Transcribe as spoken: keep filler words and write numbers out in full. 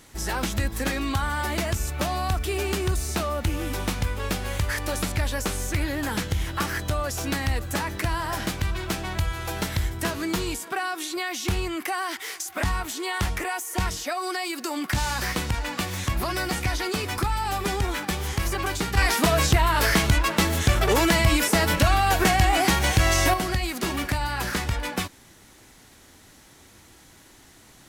завжди тримає спокій у собі. Хтось скаже сильна, а хтось не така. Та в ній справжня жінка, справжня краса, що у неї в думках. Вона не скаже нікому, все прочитаєш в очах. У неї все добре, що у неї в думках.